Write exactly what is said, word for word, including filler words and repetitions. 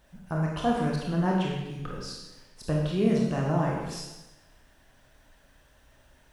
and the cleverest menagerie keepers spend years of their lives